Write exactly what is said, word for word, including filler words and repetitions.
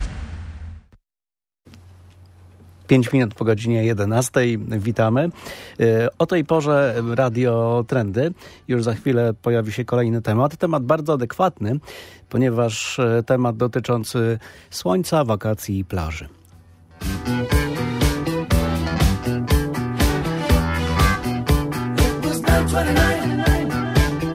Pięć minut po godzinie jedenastej. Witamy. O tej porze Radio Trendy. Już za chwilę pojawi się kolejny temat. Temat bardzo adekwatny, ponieważ temat dotyczący słońca, wakacji i plaży.